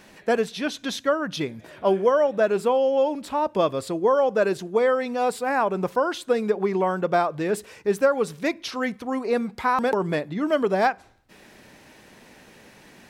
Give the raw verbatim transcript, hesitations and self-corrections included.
that is just discouraging, a world that is all on top of us, a world that is wearing us out. And the first thing that we learned about this is there was victory through empowerment. Do you remember that?